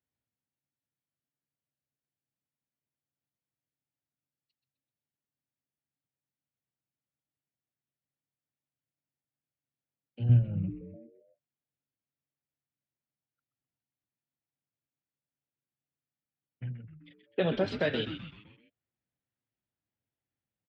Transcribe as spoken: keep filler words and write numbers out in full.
うん。うん。でも確かに